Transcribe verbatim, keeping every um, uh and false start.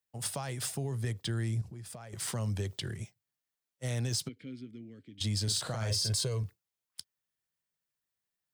don't fight for victory. We fight from victory. And it's because of the work of Jesus Christ. Christ. And so